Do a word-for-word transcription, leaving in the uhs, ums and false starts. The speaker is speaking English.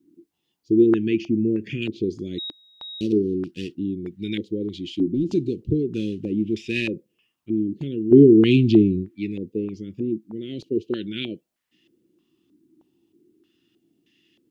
So then it makes you more conscious, like other one, you know, the next wedding you shoot. That's a good point, though, that you just said. Um, kind of rearranging, you know, things. And I think when I was first starting out,